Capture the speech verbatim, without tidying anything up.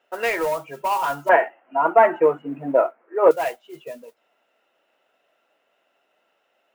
内容只包含在南半球形成的热带气旋的